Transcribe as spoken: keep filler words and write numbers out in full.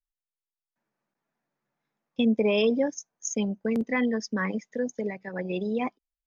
Entre ellos se encuentran los maestros de la caballería y la infantería.